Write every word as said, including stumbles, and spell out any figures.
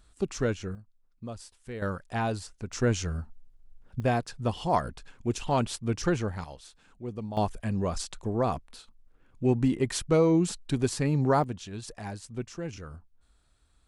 The treasure must fare as the treasure, that the heart which haunts the treasure house, where the moth and rust corrupt, will be exposed to the same ravages as the treasure.